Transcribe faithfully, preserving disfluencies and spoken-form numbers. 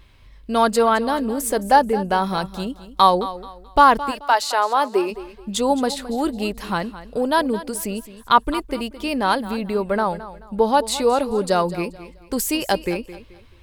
ਨੌਜਵਾਨਾਂ ਨੂੰ ਸੱਦਾ ਦਿੰਦਾ ਹਾਂ ਕਿ ਆਓ, ਭਾਰਤੀ ਭਾਸ਼ਾਵਾਂ ਦੇ ਜੋ ਮਸ਼ਹੂਰ ਗੀਤ ਹਨ, ਉਨ੍ਹਾਂ ਨੂੰ ਤੁਸੀਂ ਆਪਣੇ ਤਰੀਕੇ ਨਾਲ ਵੀਡੀਓ ਬਣਾਓ, ਬਹੁਤ ਸ਼ੂਅਰ ਹੋ ਜਾਓਗੇ ਤੁਸੀਂ ਅਤੇ